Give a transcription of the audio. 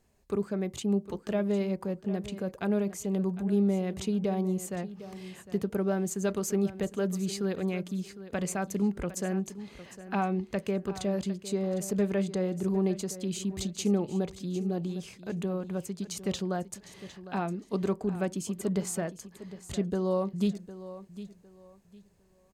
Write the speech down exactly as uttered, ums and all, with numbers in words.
poruchami příjmu potravy, jako je například anorexie nebo bulimie, přejídání se. Tyto problémy se za posledních pět let zvýšily o nějakých padesát sedm procent a také je potřeba říct, že sebevražda je druhou nejčastější příčinou úmrtí mladých do dvaceti čtyř let a od roku dva tisíce deset přibylo dětí